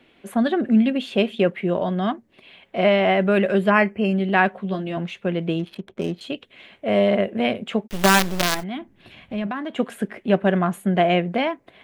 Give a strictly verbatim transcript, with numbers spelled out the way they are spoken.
Sanırım ünlü bir şef yapıyor onu. Ee, böyle özel peynirler kullanıyormuş, böyle değişik değişik. Ee, ve çok güzeldi yani. Ee, ben de çok sık yaparım aslında evde.